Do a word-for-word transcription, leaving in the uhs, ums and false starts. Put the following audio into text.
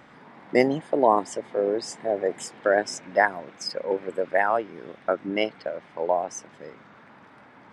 Many philosophers have expressed doubts over the value of meta-philosophy.